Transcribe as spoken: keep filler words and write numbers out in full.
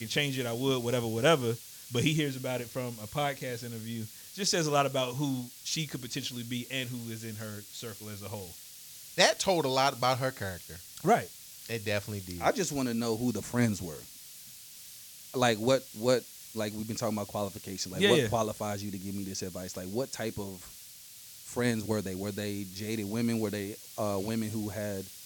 can change it, I would, whatever, whatever. But he hears about it from a podcast interview. Just says a lot about who she could potentially be and who is in her circle as a whole. That told a lot about her character. Right. It definitely did. I just want to know who the friends were. Like what, what, like we've been talking about qualification. Like yeah, what yeah. qualifies you to give me this advice? Like what type of friends were they? Were they jaded women? Were they uh, women who had